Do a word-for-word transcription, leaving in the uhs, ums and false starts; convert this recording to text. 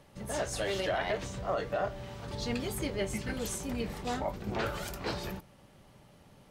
It's That's nice really jackets. Nice. I like that. J'aime bien ces vestes-là aussi des fois.